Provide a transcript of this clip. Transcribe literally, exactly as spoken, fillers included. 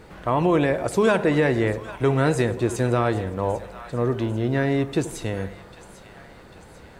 ဒါမှမဟုတ်လည်းအစိုးရတရက်ရဲ့လုပ်ငန်းစဉ်အဖြစ်စဉ်းစားရင်တော့ကျွန်တော်တို့ဒီငြိမ်းချမ်းရေးဖြစ်စဉ်